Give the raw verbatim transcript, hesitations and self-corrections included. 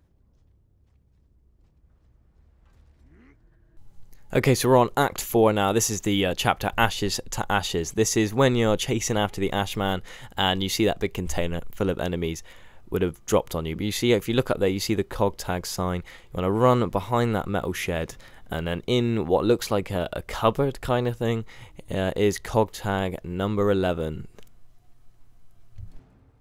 Okay, so we're on Act four now. This is the uh, chapter Ashes to Ashes. This is when you're chasing after the Ashman and you see that big container full of enemies would have dropped on you. But you see, if you look up there, you see the cog tag sign. You want to run behind that metal shed, and then in what looks like a, a cupboard kind of thing uh, is cog tag number eleven.